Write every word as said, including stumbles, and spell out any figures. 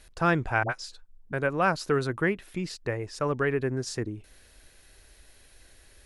Time passed, and at last there was a great feast day celebrated in the city.